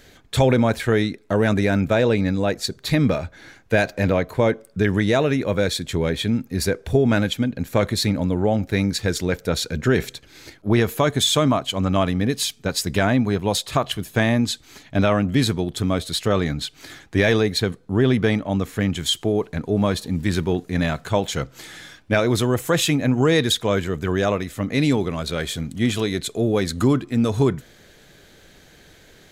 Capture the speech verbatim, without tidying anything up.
told M I three around the unveiling in late September that, and I quote, "The reality of our situation is that poor management and focusing on the wrong things has left us adrift. We have focused so much on the ninety minutes, that's the game, we have lost touch with fans and are invisible to most Australians. The A-Leagues have really been on the fringe of sport and almost invisible in our culture." Now, it was a refreshing and rare disclosure of the reality from any organisation. Usually it's always good in the hood.